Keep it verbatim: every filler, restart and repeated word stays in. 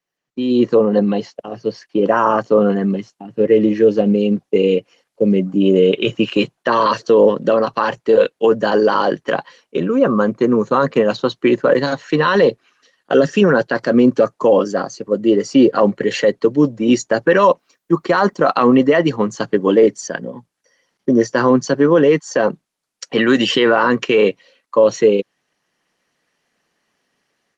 non è mai stato schierato, non è mai stato religiosamente, come dire, etichettato da una parte o dall'altra, e lui ha mantenuto anche nella sua spiritualità finale alla fine un attaccamento a cosa? Si può dire sì, a un precetto buddista, però più che altro a un'idea di consapevolezza, no? Quindi questa consapevolezza, e lui diceva anche cose